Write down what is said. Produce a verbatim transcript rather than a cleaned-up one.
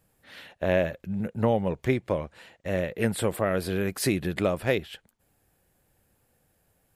uh, n- normal people uh, insofar as it exceeded love-hate.